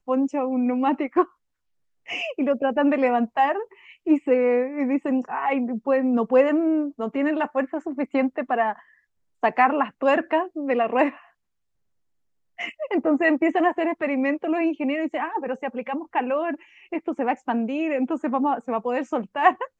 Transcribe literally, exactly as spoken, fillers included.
poncha un neumático y lo tratan de levantar y se y dicen, ay, no pueden, no pueden, no tienen la fuerza suficiente para sacar las tuercas de la rueda. Entonces empiezan a hacer experimentos los ingenieros y dicen, ah, pero si aplicamos calor, esto se va a expandir, entonces vamos a- se va a poder soltar.